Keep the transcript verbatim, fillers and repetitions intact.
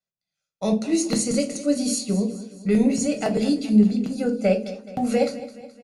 En plus de ses expositions, le musée abrite une bibliothèque, ouverte